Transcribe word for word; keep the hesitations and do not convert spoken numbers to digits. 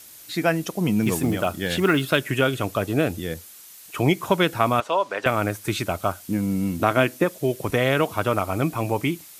시간이 조금 있는 있습니다. 거군요. 예. 십일월 이십사일 규제하기 전까지는 예. 종이컵에 담아서 매장 안에서 드시다가 음. 나갈 때 그 그대로 가져나가는 방법이